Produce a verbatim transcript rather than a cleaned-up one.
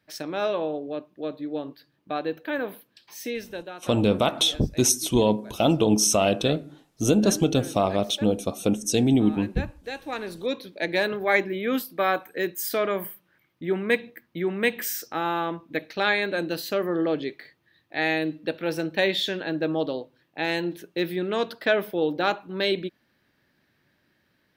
X M L or what, what you want. But it kind of sees the data. Von der Watt bis zur Brandungsseite sind es mit dem Fahrrad nur etwa fünfzehn Minuten. Uh, that, that one is good, again widely used, but it's sort of you mix you mix um, the client and the server logic and the presentation and the model. And if you're not careful, that may be